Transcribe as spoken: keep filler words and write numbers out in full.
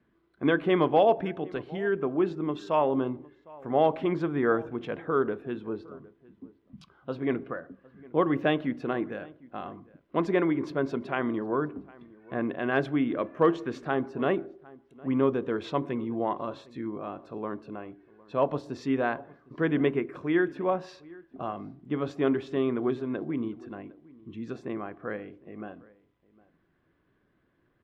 And there came of all people to hear the wisdom of Solomon from all kings of the earth, which had heard of his wisdom. Let's begin with prayer. Lord, we thank you tonight that um, once again we can spend some time in your word. And, and as we approach this time tonight, we know that there is something you want us to uh, to learn tonight. So help us to see that. We pray to make it clear to us. Um, give us the understanding and the wisdom that we need tonight. In Jesus' name I pray. Amen.